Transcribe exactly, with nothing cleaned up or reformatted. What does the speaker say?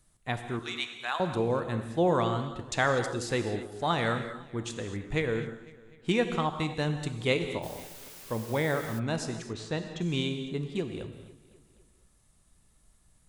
After leading Valdor and Floron to Terra's disabled flyer, which they repaired, he accompanied them to Gaethal, from where a message was sent to me in Helium.